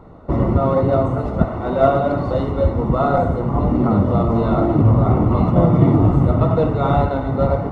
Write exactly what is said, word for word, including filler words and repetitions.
وإياهم رزقا حلالا طيبا مباركا فيه تقبل دعانا ببركة